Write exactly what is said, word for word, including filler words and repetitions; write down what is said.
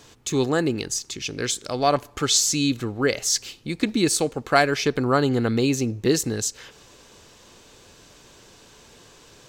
to a lending institution. There's a lot of perceived risk. You could be a sole proprietorship and running an amazing business,